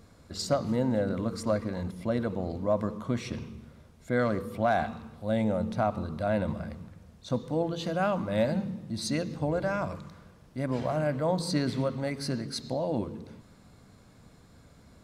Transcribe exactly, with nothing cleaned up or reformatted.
There's something in there that looks like an inflatable rubber cushion, fairly flat, laying on top of the dynamite. So pull the shit out, man. You see it? Pull it out. Yeah, but what I don't see is what makes it explode.